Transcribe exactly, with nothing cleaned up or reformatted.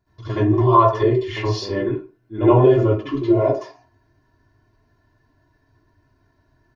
Événement raté, tu chancelles, l'enlève à toute hâte.